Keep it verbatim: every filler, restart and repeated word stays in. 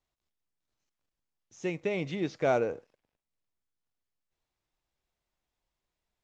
Você entende isso, cara?